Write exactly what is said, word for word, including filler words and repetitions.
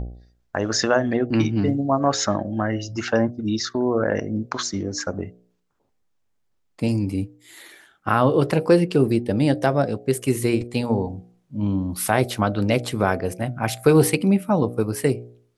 Aí você vai meio que uhum. tendo uma noção, mas diferente disso é impossível de saber. Entendi. Ah, outra coisa que eu vi também, eu tava, eu pesquisei, tem o, um site chamado NetVagas, né? Acho que foi você que me falou, foi você?